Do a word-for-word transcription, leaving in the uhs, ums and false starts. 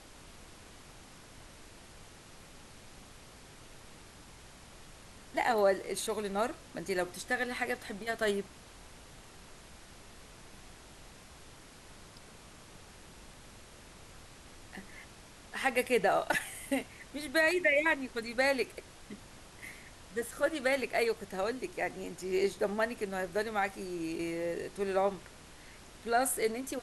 لا، هو ال- الشغل نار، ما انت لو بتشتغلي حاجة بتحبيها طيب. حاجة كده اه. مش بعيدة يعني، خدي بالك. بس خدي بالك، ايوه كنت هقول لك يعني انت ايش ضمنك انه هيفضلي معاكي طول العمر. بلس ان انت